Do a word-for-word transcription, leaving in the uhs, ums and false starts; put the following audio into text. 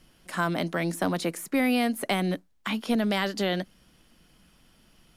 come and bring so much experience. And I can imagine